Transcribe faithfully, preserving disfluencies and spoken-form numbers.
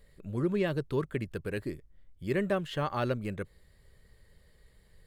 முழுமையாகத் தோற்கடித்த பிறகு, இரண்டாம் ஷா ஆலம் என்ற.